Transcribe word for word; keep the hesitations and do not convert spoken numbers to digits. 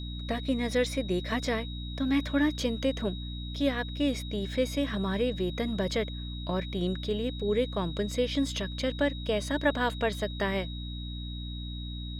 की नज़र से देखा जाए तो मैं थोड़ा चिंतित हूँ कि आपके इस्तीफे से हमारे वेतन बजट और टीम के लिए पूरे कॉम्पेंसेशन स्ट्रक्चर पर कैसा प्रभाव पड़ सकता है।